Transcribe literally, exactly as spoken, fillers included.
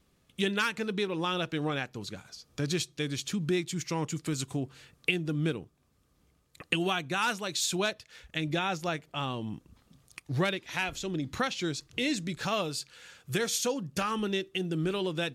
you're not going to be able to line up and run at those guys. They're just they're just too big, too strong, too physical in the middle. And why guys like Sweat and guys like um, Redick have so many pressures is because they're so dominant in the middle of that